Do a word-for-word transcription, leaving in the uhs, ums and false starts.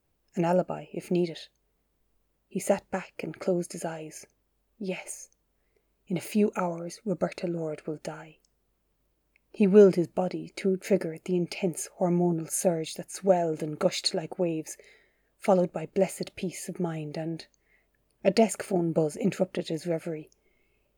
An alibi, if needed. He sat back and closed his eyes. Yes, in a few hours Roberta Lord will die. He willed his body to trigger the intense hormonal surge that swelled and gushed like waves, followed by blessed peace of mind, and... A desk phone buzz interrupted his reverie.